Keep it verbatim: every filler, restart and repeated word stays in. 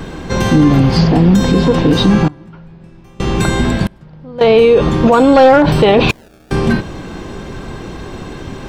Nice. Second piece of fish in the pot. Lay one layer of fish.